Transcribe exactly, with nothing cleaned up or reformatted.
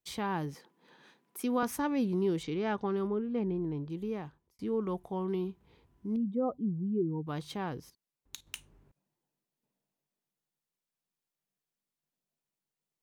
Charles Tiwa Savage ni òṣèré akọrin ọmọ orílẹ̀-èdè Nàìjíríà tí ó lọ kọrin níjọ́ ìwúyè Ọba Charles.